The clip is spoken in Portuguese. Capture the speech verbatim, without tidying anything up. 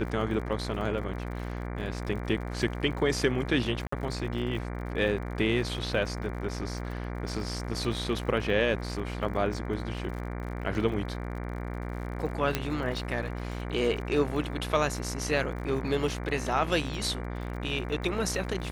ter uma vida profissional relevante. É, você, tem que ter, você tem que conhecer muita gente para conseguir é, ter sucesso dentro dessas, dessas, dos seus, seus projetos, seus trabalhos e coisas do tipo. Ajuda muito. Concordo demais, cara. É, eu vou te falar, ser sincero, eu menosprezava isso e eu tenho uma certa